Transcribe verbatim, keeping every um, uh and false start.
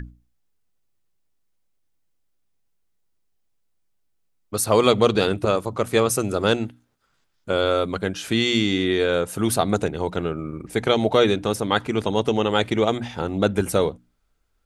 بس هقول لك برضه، يعني انت فكر فيها مثلا زمان، آه، ما كانش فيه آه، فلوس عامة. يعني هو كان الفكرة مقايضة، انت مثلا معاك كيلو طماطم وانا معاك كيلو قمح، هنبدل سوا.